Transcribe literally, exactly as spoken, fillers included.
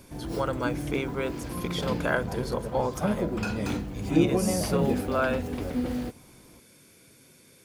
It's one of my favorite fictional characters of all time. He is so fly.